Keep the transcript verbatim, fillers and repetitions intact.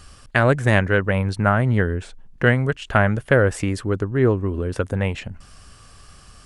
Alexandra reigned nine years, during which time the Pharisees were the real rulers of the nation.